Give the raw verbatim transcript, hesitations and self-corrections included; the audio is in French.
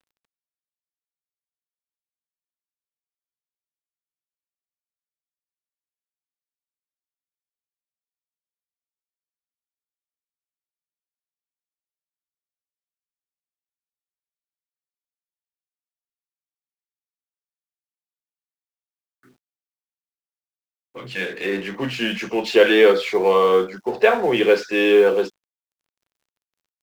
OK et du coup tu tu comptes y aller, heu, sur, heu, du court terme ou y rester rest